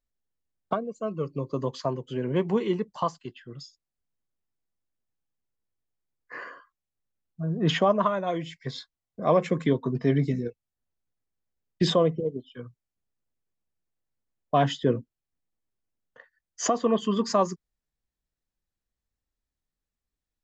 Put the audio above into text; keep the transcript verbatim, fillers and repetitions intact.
Ben de sana dört nokta doksan dokuz veriyorum ve bu eli pas geçiyoruz. Yani, e, şu an hala üç bir. Ama çok iyi okudun. Tebrik ediyorum. Bir sonrakine geçiyorum. Başlıyorum. Sason'a suzluk sazlık